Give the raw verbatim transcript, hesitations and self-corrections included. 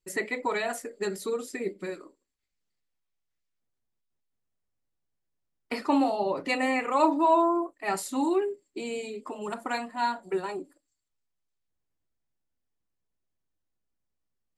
Sé que Corea del Sur sí, pero es como, tiene rojo, eh, azul y como una franja blanca.